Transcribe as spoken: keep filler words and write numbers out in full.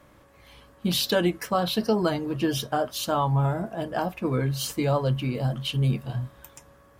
He studied classical languages at Saumur and afterwards theology at Geneva.